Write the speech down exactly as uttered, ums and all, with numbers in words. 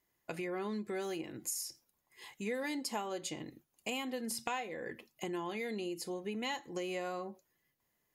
of your own brilliance. You're intelligent and inspired, and all your needs will be met, Leo.